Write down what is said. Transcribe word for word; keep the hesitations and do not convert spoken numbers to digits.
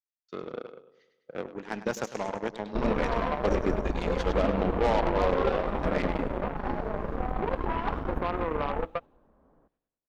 آآ والهندسة في العربيات عمومًا بقت معقدة جدًا يعني، فبقى الموضوع تمام يعني.